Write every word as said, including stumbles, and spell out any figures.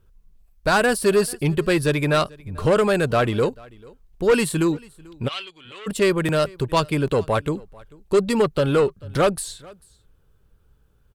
పారాసిరిస్ ఇంటిపై జరిగిన ఘోరమైన దాడిలో పోలీసులు నాలుగు లోడ్ చేయబడిన తుపాకీలతో పాటు కొద్ది మొత్తంలో డ్రగ్స్